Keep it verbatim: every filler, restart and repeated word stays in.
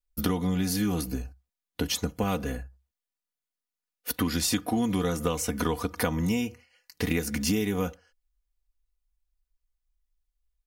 Вздрогнули звезды, точно падая. В ту же секунду раздался грохот камней, треск дерева,